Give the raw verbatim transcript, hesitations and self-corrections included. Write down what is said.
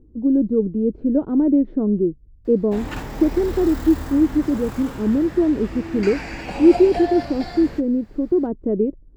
গুলো যোগ দিয়েছিল আমাদের সঙ্গে এবং সেখানকার একটি স্কুল থেকে যখন আমন্ত্রণ এসেছিল তৃতীয় থেকে ষষ্ঠ শ্রেণীর ছোট বাচ্চাদের